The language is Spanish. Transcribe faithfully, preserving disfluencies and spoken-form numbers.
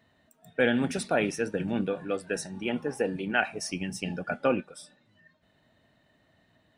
Pero en muchos países del mundo los descendientes del linaje siguen siendo católicos.